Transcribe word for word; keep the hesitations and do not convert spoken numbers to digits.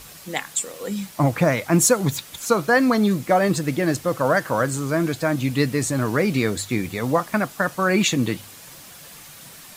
naturally. Okay, and so so then when you got into the Guinness Book of Records, as I understand you did this in a radio studio, what kind of preparation did you...